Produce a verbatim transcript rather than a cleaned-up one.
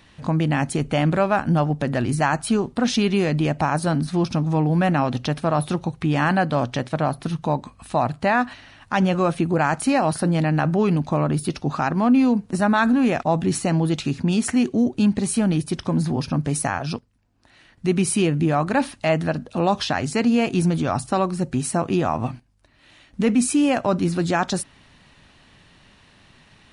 Kombinacije tembrova, novu pedalizaciju, proširio je dijapazon zvučnog volumena od četvorostrukog pijana do četvorostrukog fortea, a njegova figuracija, oslonjena na bujnu kolorističku harmoniju, zamagljuje obrise muzičkih misli u impresionističkom zvučnom pejsažu. Debussyjev biograf Edward Lockscheiser je između ostalog zapisao i ovo. Debussy je od izvođača